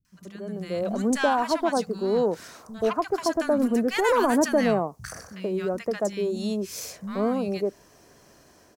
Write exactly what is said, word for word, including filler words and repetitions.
못 드렸는데 드렸는데 아, 문자 문자 하셔가지고 하셔가지고 뭐 뭐 합격하셨다는 합격하셨다는 분들 분들 꽤나 꽤나 많았잖아요. 많았잖아요. 크, 네, 이 여태까지 여태까지 이 어, 어, 이게 이제